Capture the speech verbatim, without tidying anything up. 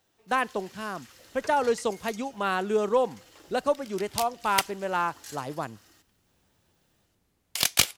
ด้านตรงข้ามพระเจ้าเลยส่งพายุมาเรือร่มแล้วเขาไปอยู่ในท้องปลาเป็นเวลาหลายวัน